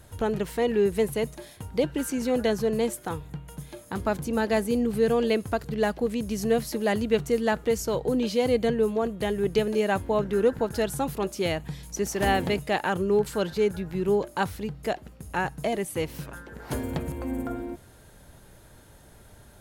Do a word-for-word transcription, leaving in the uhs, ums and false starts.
prendre fin le vingt-sept. Des précisions dans un instant. En partie magazine, nous verrons l'impact de la covid dix-neuf sur la liberté de la presse au Niger et dans le monde dans le dernier rapport de Reporters sans frontières. Ce sera avec Arnaud Forger du bureau Afrique à R S F.